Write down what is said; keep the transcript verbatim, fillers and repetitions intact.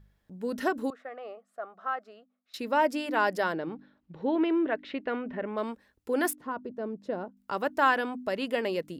बुधभूषणे सम्भाजी शिवाजीराजानं भूमिं रक्षितं धर्मं पुनःस्थापितं च अवतारं परिगणयति।